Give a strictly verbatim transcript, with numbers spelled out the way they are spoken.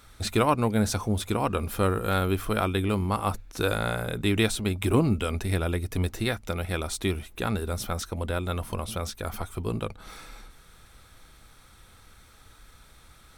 graden, organisationsgraden, för eh, vi får ju aldrig glömma att eh, det är ju det som är grunden till hela legitimiteten och hela styrkan i den svenska modellen och för de svenska fackförbunden.